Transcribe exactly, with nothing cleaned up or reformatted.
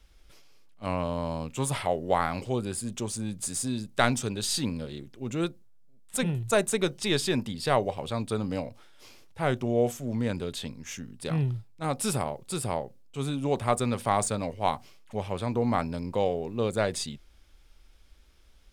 呃，就是好玩，或者是就是只是单纯的性而已。我觉得这、嗯、在这个界限底下，我好像真的没有太多负面的情绪。这样，嗯、那至少至少就是，如果它真的发生的话，我好像都蛮能够乐在其中。